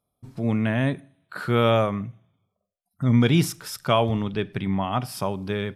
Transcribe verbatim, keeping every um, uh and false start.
spune că îmi risc scaunul de primar sau de